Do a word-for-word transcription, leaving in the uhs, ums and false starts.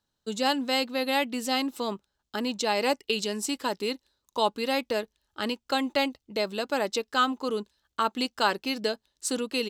तुज्यान वेगवेगळ्या design firm आनी जायरात एजन्सींखातीर कॉपीरायटर आनी कंटेंट डॅव्हलपराचें काम करून आपली कारकीर्द सुरू केली.